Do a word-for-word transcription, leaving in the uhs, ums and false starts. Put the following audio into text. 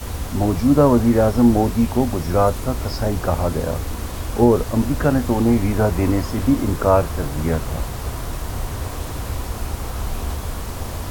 موجودہ وزیر اعظم مودی کو گجرات کا قصائی کہا گیا اور امریکہ نے تو انہیں ویزا دینے سے بھی انکار کر دیا تھا۔